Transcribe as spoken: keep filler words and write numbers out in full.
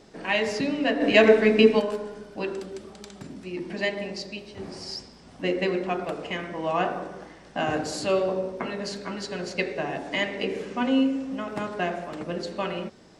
I assume that the other three people would be presenting speeches. They, they would talk about camp a lot. Uh, so I'm, gonna, I'm just going to skip that. And a funny, not, not that funny, but it's funny.